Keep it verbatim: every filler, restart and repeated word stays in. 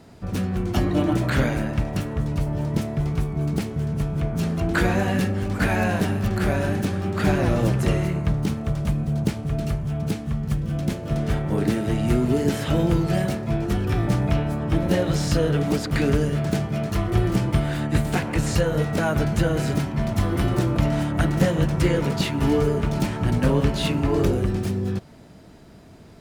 I'm gonna cry, cry, cry, cry, cry all day. Whatever you're withholding, I never said it was good. If I could sell it by the dozen, I never dare, but you would. I know that you would.